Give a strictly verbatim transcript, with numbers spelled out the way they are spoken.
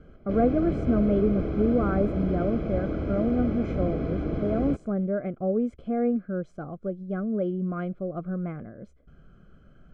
A regular snow maiden with blue eyes and yellow hair curling on her shoulders, pale and slender, and always carrying herself like a young lady mindful of her manners.